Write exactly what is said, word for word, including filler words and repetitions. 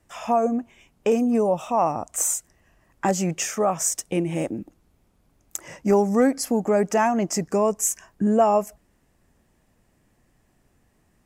home in your hearts as you trust in him. Your roots will grow down into God's love